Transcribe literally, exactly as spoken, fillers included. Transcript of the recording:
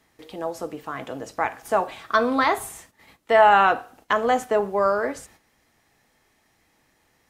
It can also be found on this product. So unless the unless the words